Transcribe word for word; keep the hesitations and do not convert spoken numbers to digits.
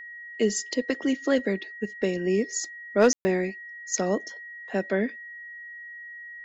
is typically flavored with bay leaves, rosemary, salt, pepper.